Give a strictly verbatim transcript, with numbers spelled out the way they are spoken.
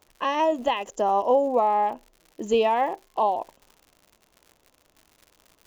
as doctor over there are.